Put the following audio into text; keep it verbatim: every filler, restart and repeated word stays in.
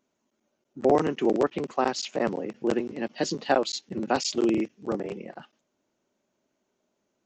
Born into a working-class family living in a peasant house in Vaslui, Romania.